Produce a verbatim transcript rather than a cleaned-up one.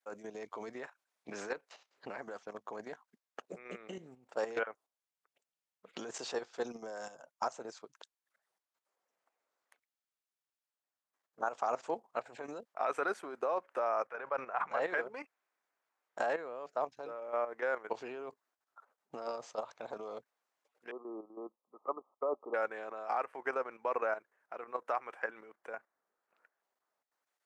دي اللي هي الكوميديا بالذات، انا بحب الافلام الكوميديا. امم فايه فاهم. لسه شايف فيلم آه، عسل اسود. عارف عارفه عارف الفيلم ده؟ عسل اسود اه بتاع تقريبا احمد ايوه حلمي. ايوه بتاع أحمد حلمي ده جامد. وفي غيره. اه الصراحه كان حلو قوي. جامد، بس انا مش فاكر يعني، انا عارفه كده من بره يعني، عارف انه بتاع احمد حلمي وبتاع.